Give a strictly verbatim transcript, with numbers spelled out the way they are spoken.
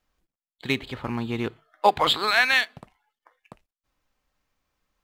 τρίτη και εφαρμογή, όπως λένε.